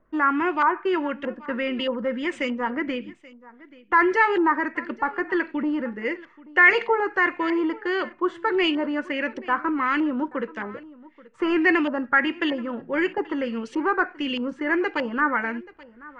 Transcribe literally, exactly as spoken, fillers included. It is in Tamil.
இல்லாம வாழ்க்கையை ஓட்டுறதுக்கு வேண்டிய உதவிய செஞ்சாங்க தேவி. தஞ்சாவூர் நகரத்துக்கு பக்கத்துல குடியிருந்து தளிக்குளத்தார் கோயிலுக்கு புஷ்ப கைங்கரியம் செய்யறதுக்காக மானியமும் கொடுத்தாங்க. சேந்தன் அமுதன் படிப்புலையும் ஒழுக்கத்திலையும் சிவபக்தியிலையும் சிறந்த பையனா வளர்ந்து